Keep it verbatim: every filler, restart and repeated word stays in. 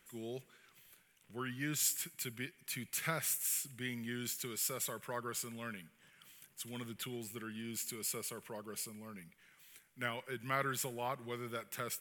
school, we're used to be, to tests being used to assess our progress in learning. It's one of the tools that are used to assess our progress in learning. Now, it matters a lot whether that test